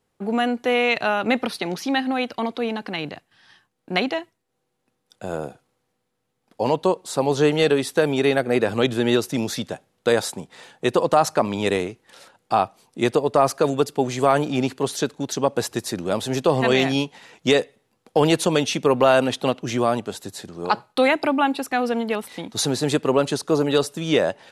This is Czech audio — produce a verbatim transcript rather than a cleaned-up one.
Argumenty, my prostě musíme hnojit, ono to jinak nejde. Nejde? Eh, ono to samozřejmě do jisté míry jinak nejde. Hnojit v zemědělství musíte, to je jasný. Je to otázka míry a je to otázka vůbec používání jiných prostředků, třeba pesticidů. Já myslím, že to hnojení je o něco menší problém, než to nadužívání pesticidů. Jo? A to je problém českého zemědělství? To si myslím, že problém českého zemědělství je.